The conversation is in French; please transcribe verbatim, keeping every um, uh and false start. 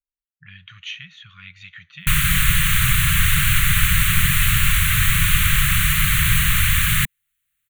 Le Duce sera exécuté.